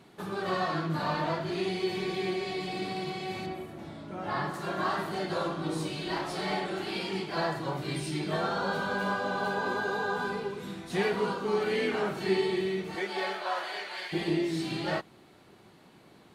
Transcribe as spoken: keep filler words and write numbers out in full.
Transformați de Domnul și la ceruri ridicați vom fi și noi. Ce bucurii vor fi când El va veni și la